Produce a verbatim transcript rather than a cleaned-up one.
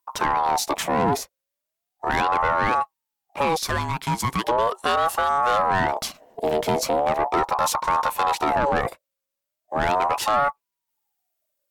telling us the truth. We're on the right. He's telling the kids that they can be anything they want, even kids who never built a discipline to finish their homework. We're on number two.